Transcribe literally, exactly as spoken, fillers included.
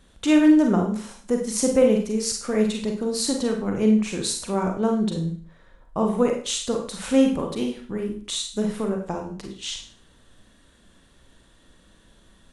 During the month, the disabilities created a considerable interest throughout London, of which Doctor Fleabody reaped the full advantage.